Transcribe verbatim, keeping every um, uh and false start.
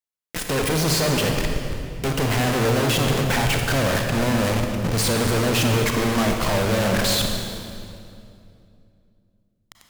If there is a subject, it can have a relation to the patch of color, namely, the sort of relation which we might call rareness.